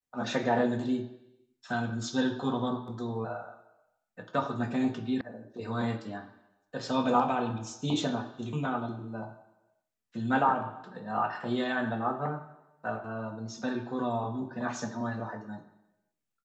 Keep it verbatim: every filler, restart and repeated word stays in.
أنا باشجّع ريال مدريد، فبالنسبة لي الكورة برضه بتاخد مكان كبير في هواياتي يعني، سواء بالعبها على البلاي ستيشن، على التليفون، على ال في الملعب، على الحقيقة يعني بالعبها. فبالنسبة لي الكورة ممكن أحسن هواية الواحد يعملها.